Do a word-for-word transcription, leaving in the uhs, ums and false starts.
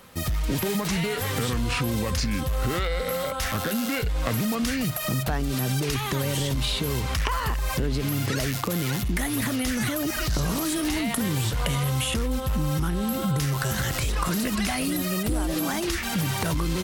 Otomati de R M Show wati. Akanje adumani. Mpangi na beto R M Show. Ha! Roger Muntu la ikone ha. Gani khamen kheu. Roger Muntu R M Show man demokrati. Connect guy. Why? Dogo